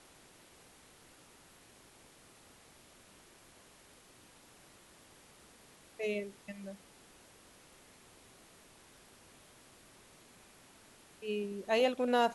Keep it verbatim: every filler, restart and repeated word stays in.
Sí, entiendo. ¿Y hay alguna